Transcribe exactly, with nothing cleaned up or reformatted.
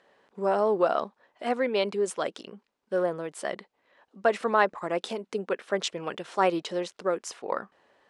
Well, well, every man to his liking, the landlord said. But for my part, I can't think what Frenchmen want to fly at each other's throats for.